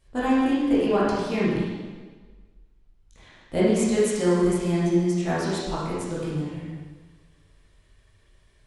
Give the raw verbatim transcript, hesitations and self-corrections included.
But I think that you ought to hear me." Then he stood still with his hands in his trousers pockets, looking at her.